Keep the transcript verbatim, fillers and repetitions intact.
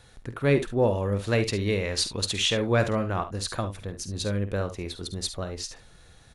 The great war of later years was to show whether or not this confidence in his own abilities was misplaced.